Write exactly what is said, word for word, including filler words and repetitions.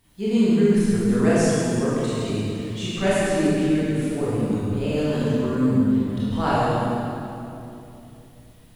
Giving Ruth the rest of the work to do, she presently appeared before him with pail and broom and a pile